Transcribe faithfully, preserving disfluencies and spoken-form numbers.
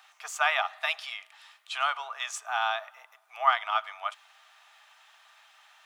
Kaseya, thank you. Chernobyl is uh, Morag and I have been watching.